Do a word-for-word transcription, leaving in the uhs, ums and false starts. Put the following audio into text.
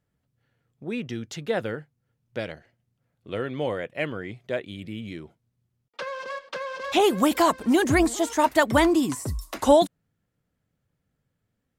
We do together better. Learn more at emory dot e d u. Hey, wake up! New drinks just dropped at Wendy's. Cold